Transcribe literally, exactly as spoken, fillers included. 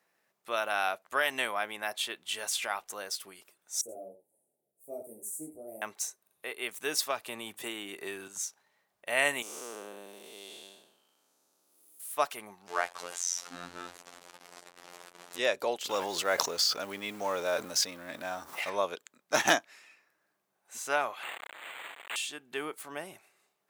But, uh, brand new. I mean, that shit just dropped last week. So, fucking super amped. If this fucking E P is any fucking reckless. Mm-hmm. Yeah, Gulch level's reckless, and we need more of that in the scene right now. I love it. So, should do it for me.